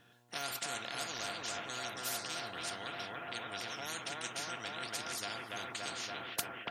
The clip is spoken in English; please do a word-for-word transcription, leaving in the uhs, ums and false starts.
After an avalanche burned the ski resort, it was hard to determine its exact location.